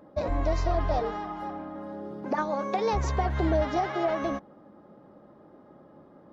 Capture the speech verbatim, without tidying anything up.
in this hotel. The hotel expects major credit